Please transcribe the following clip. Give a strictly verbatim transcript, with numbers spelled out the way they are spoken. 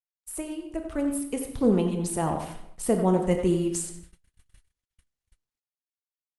"See, the prince is pluming himself," said one of the thieves.